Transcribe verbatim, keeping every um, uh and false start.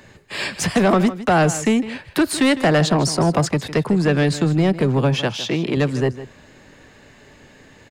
Vous avez envie de passer tout de suite à la chanson parce que tout à coup, vous avez un souvenir que vous recherchez et là, vous êtes